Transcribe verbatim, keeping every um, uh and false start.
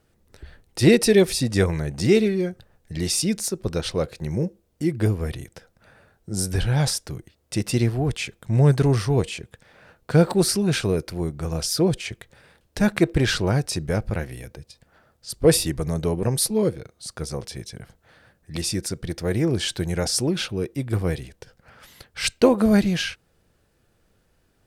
Тетерев сидел на дереве, лисица подошла к нему и говорит: «Здравствуй, тетеревочек, мой дружочек, как услышала твой голосочек, так и пришла тебя проведать». «Спасибо на добром слове», — сказал Тетерев. Лисица притворилась, что не расслышала, и говорит: «Что говоришь?»